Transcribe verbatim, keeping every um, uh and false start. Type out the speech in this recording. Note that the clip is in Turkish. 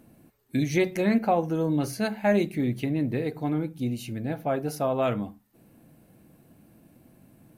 Ücretlerin kaldırılması her iki ülkenin de ekonomik gelişimine fayda sağlar mı?